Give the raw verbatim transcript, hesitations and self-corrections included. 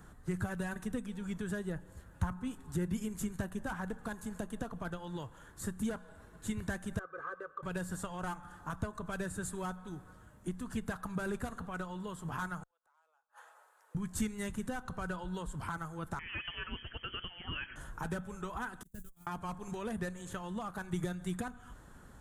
Ya keadaan kita gitu-gitu saja. Tapi jadiin cinta kita, hadapkan cinta kita kepada Allah. Setiap cinta kita berhadap kepada seseorang atau kepada sesuatu, itu kita kembalikan kepada Allah Subhanahu wa ta'ala. Bucinnya kita kepada Allah Subhanahu wa ta'ala. Adapun doa, kita doa apapun boleh dan insya Allah akan digantikan